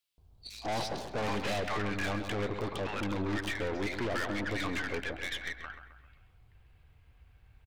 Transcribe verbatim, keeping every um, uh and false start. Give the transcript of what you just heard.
All spelling ads during one political cartoon a week for a weekly alternative newspaper.